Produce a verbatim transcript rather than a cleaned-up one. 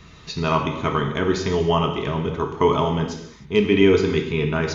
and then I'll be covering every single one of the Elementor Pro elements in videos and making a nice